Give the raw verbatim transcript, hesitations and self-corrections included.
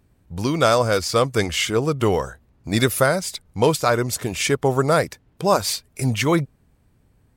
Blue Nile has something she'll adore. Need it fast? Most items can ship overnight. Plus, enjoy